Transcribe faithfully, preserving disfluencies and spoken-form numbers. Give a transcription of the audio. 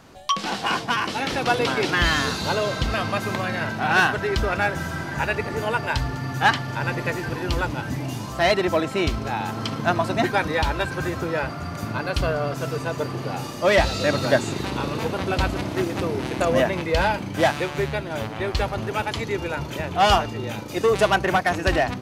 Kan saya balikin. Nah, kalau nama semuanya ah. seperti itu, anak anak dikasih nolak nggak? Hah? Anak dikasih seperti itu nolak nggak? Saya jadi polisi. Nah, ah, maksudnya? Bukan ya, Anda seperti itu ya. Anda suatu saat bertugas. Oh iya, saya bertugas. Nah, bukan pelanggar seperti itu. Kita warning yeah. dia, yeah. dia berikan, dia ucapan terima kasih dia bilang. Ya, terima oh, kasih, ya. Itu ucapan terima kasih saja?